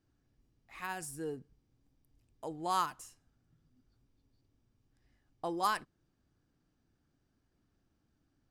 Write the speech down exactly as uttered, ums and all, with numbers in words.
has the a lot, a lot